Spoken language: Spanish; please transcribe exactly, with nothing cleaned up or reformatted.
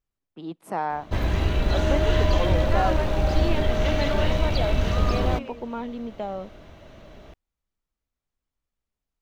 pizza, venden de todo, o sea, sí, el, el menú es variado, pensé que era un poco más limitado.